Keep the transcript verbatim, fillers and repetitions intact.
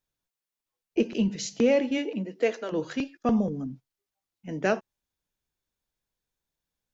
Ik ynvestearje yn de technology fan moarn en dat